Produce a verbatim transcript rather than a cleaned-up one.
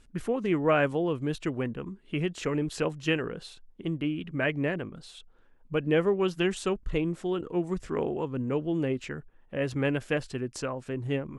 Before the arrival of Mister Wyndham, he had shown himself generous, indeed magnanimous, but never was there so painful an overthrow of a noble nature as manifested itself in him.